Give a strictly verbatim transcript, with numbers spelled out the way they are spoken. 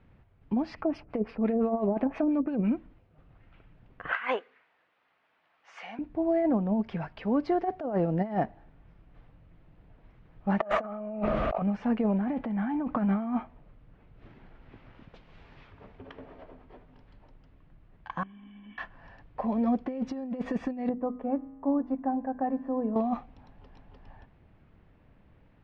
もしかしてそれは和田さんの分？はい。先方への納期は今日中だったわよね。和田さん、この作業慣れてないのかな。あ、この手順で進めると結構時間かかりそうよ。